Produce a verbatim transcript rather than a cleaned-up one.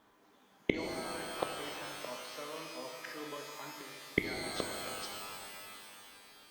Beyond the completion of seven of Schubert's unfinished piano sonatas.